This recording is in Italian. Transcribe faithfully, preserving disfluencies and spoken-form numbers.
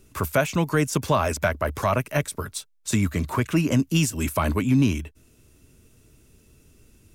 Professional grade supplies backed by product experts, so you can quickly and easily find what you need.